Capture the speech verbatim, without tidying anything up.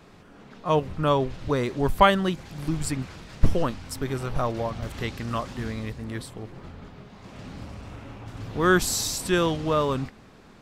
Oh, no, wait. We're finally losing points because of how long I've taken not doing anything useful. We're still well and